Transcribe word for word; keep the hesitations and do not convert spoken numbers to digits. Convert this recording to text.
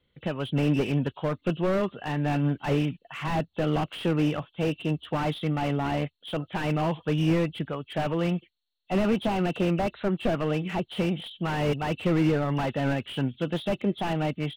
I was mainly in the corporate world, and then I had the luxury of taking twice in my life some time off a year to go traveling. And every time I came back from traveling, I changed my, my career or my direction. So the second time I did